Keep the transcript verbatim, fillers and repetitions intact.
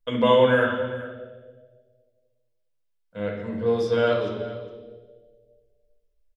and boner. Uh, compose that with